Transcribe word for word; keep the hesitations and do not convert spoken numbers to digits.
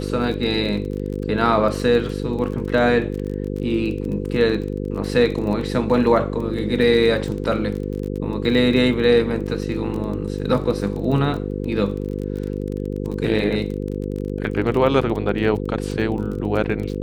persona que, que nada, va a hacer su work and travel y quiere, no sé, como irse a un buen lugar, como que quiere achuntarle, como que le diríais brevemente, así como, no sé, dos consejos, una y dos. Como que eh, le... En primer lugar, le recomendaría buscarse un lugar en el